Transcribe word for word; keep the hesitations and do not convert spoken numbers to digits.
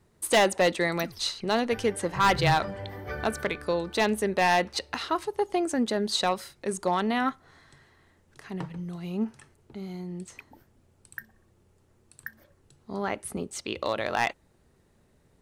Dad's bedroom, which none of the kids have had yet. That's pretty cool. Gem's in bed. Half of the things on Gem's shelf is gone now. Kind of annoying. And all lights need to be auto light.